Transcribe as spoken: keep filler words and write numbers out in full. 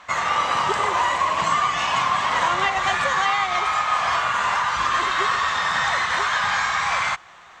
Oh my god, that's hilarious.